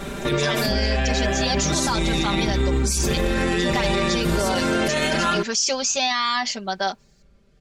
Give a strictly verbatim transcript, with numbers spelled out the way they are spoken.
他们就是接触到这方面的东西，就感觉这个就是比如说修仙啊什么的，